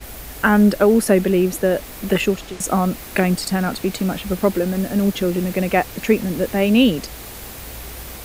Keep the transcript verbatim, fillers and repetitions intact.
and also believes that the shortages aren't going to turn out to be too much of a problem, and, and all children are going to get the treatment that they need.